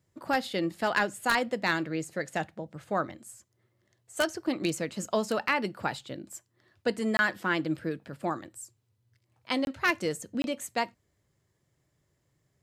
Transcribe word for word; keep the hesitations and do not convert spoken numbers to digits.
question fell outside the boundaries for acceptable performance. Subsequent research has also added questions, but did not find improved performance. And in practice, we'd expect